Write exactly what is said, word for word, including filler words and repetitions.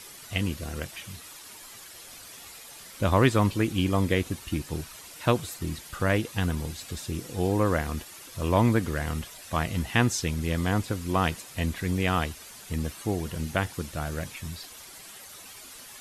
any direction. The horizontally elongated pupil helps these prey animals to see all around along the ground by enhancing the amount of light entering the eye in the forward and backward directions.